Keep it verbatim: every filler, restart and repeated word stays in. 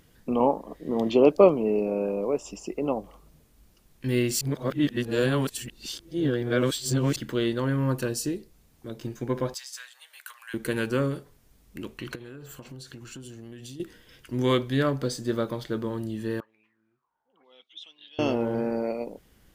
Non, mais on dirait pas, mais euh, ouais, c'est c'est énorme. Mais sinon, les dernières celui-ci, il y a une alors zéro qui pourrait énormément m'intéresser, bah, qui ne font pas partie des États-Unis, mais comme le Canada. Donc le Canada, franchement, c'est quelque chose que je me dis. Je me vois bien passer des vacances là-bas en hiver. Ouais, plus en hiver. Ou en... Euh,